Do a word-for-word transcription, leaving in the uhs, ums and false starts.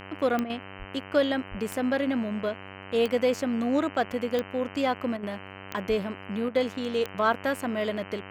പുറമെ ഇക്കൊല്ലം ഡിസംബറിന് മുമ്പ് ഏകദേശം നൂറ് പദ്ധതികൾ പൂർത്തിയാക്കുമെന്ന് അദ്ദേഹം ന്യൂഡൽഹിയിലെ വാർത്താസമ്മേളനത്തിൽ